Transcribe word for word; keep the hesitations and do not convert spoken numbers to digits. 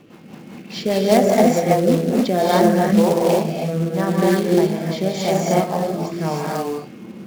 Shares Asri, Jalan Merbok and Marina Bay Financial Centre Office Tower.